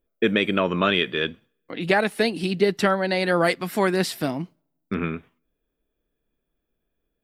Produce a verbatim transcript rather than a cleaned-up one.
it making all the money it did. Well, you got to think he did Terminator right before this film. Mm-hmm.